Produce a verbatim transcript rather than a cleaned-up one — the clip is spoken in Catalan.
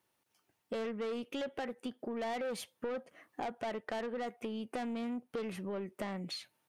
El vehicle particular es pot aparcar gratuïtament pels voltants.